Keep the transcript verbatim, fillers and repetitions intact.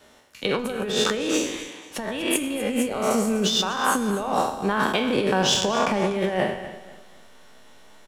In unserem Gespräch verrät sie mir, wie sie aus diesem schwarzen Loch nach Ende ihrer Sportkarriere